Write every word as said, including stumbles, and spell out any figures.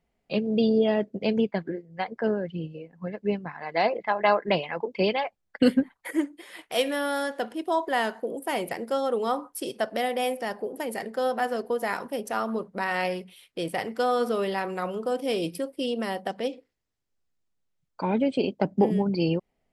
em đi ờ, em đi tập giãn cơ rồi thì huấn luyện viên bảo là đấy sau đau đẻ nó cũng thế đấy. Em ờ, tập hip hop là cũng phải giãn cơ đúng không? Chị tập belly dance là cũng phải giãn cơ. Bao giờ cô giáo cũng phải cho một bài để giãn cơ rồi làm nóng cơ thể trước khi mà tập ấy. Có chứ chị, tập bộ Ừ. môn gì